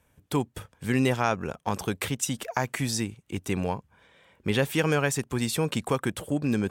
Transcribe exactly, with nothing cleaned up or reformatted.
taupe, vulnérable entre critique, accusé et témoin, mais j'affirmerai cette position qui, quoique trouble, ne me